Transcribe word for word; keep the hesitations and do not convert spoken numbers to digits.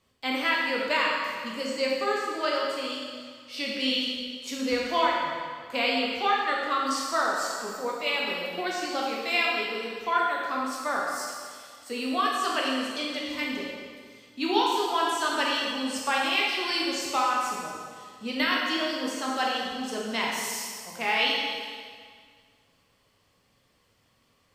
and have your back, because their first loyalty should be to their partner, okay? Your partner comes first before family. Of course you love your family, but your partner comes first. So you want somebody who's independent. You also want somebody who's financially responsible. You're not dealing with somebody who's a mess, okay?